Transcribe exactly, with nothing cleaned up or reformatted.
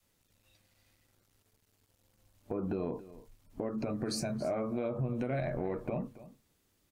Och då arton procent av hundra är arton.